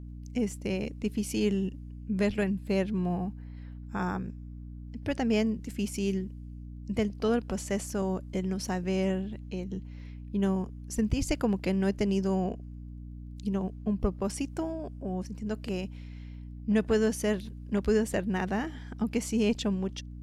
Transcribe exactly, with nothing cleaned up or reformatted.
este, difícil verlo enfermo, um, pero también difícil del todo el proceso, el no saber, el, you know, sentirse como que no he tenido, you know, un propósito, o sintiendo que no puedo hacer, no puedo hacer nada, aunque sí he hecho mucho.